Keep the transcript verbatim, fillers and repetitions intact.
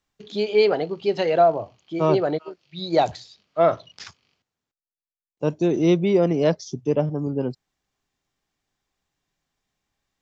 के भनेको के छ हेर अब के भनेको bx अ तर त्यो ab अनि x छुट्टै राख्न मिल्दैन